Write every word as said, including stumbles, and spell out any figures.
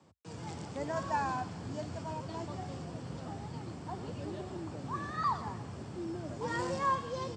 ¿Qué nota? ¿Viento para la playa?